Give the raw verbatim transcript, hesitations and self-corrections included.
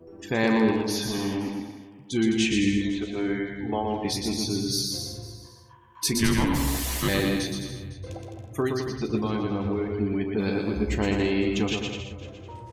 families who do choose to move long distances together. And for instance, at the moment I'm working with a, with a trainee, Josh